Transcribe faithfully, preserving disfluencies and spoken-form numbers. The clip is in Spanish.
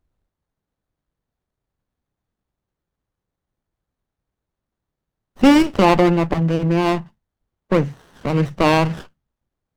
Sí, claro, en la pandemia, pues al estar